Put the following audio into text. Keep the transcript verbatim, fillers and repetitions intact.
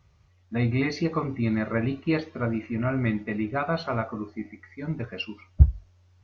La iglesia contiene reliquias tradicionalmente ligadas a la crucifixión de Jesús.